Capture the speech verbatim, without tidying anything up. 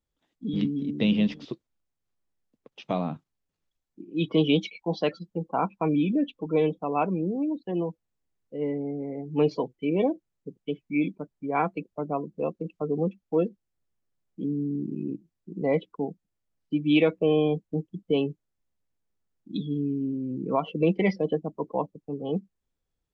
E, e... e tem gente que... Su... Pode falar. E tem gente que consegue sustentar a família, tipo, ganhando salário mínimo, sendo é, mãe solteira, tem filho para criar, tem que pagar aluguel, tem que fazer um monte de coisa. E, né, tipo, se vira com, com o que tem. E eu acho bem interessante essa proposta também.